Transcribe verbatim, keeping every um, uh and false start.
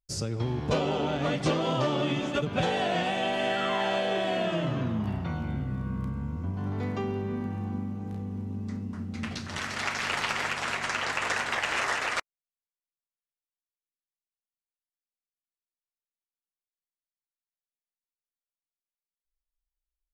I hope I join the band.